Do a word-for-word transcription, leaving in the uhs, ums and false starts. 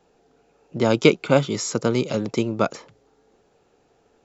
their gatecrash is certainly anything but